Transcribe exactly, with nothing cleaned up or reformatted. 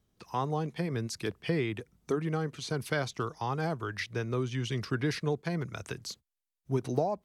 Online payments get paid thirty-nine percent faster on average than those using traditional payment methods. With law